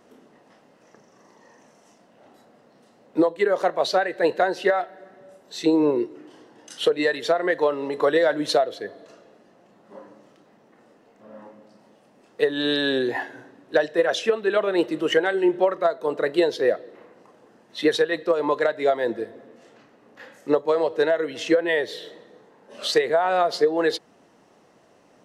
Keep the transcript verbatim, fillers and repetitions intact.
No quiero dejar pasar esta instancia sin solidarizarme con mi colega Luis Arce. El, la alteración del orden institucional no importa contra quién sea, si es electo democráticamente. No podemos tener visiones sesgadas según ese